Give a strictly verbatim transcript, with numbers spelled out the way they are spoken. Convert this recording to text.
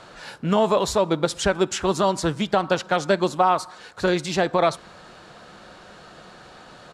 Nowe osoby bez przerwy przychodzące. Witam też każdego z was, kto jest dzisiaj po raz